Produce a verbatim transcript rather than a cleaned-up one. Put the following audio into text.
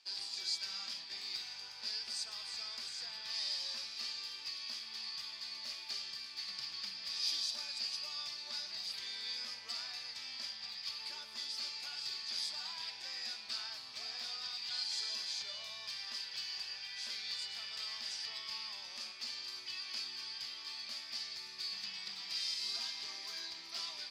It's just not me. It's all so sad. She swears it's wrong when it's feeling right. Confuse the passion just like day and night. Well, I'm not so sure. She's coming on strong. Like the wind blowing